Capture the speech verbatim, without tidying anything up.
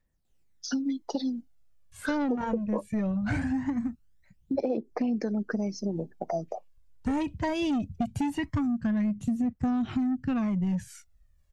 そんな言ってるの？そうなんですよ。え、一回どのくらいするんですか、大体。大体いちじかんからいちじかんはんくらいです。